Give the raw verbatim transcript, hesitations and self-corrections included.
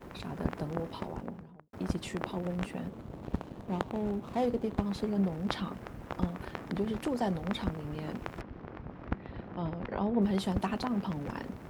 啥的，等我跑完了，然后一起去泡温泉。然后还有一个地方是一个农场，嗯，你就是住在农场里面，嗯，然后我们很喜欢搭帐篷玩，